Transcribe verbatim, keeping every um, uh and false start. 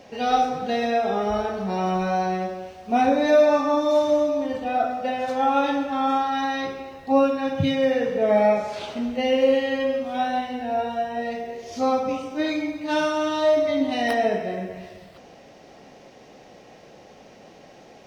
Up there on high, my real home is up there on high. Hold a teardrop and then my life. Will be springtime in heaven.